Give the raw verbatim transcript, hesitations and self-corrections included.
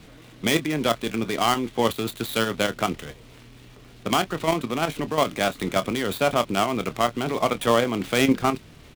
may be inducted into the armed forces to serve their country. The microphones of the National Broadcasting Company are set up now in the Departmental Auditorium and famed con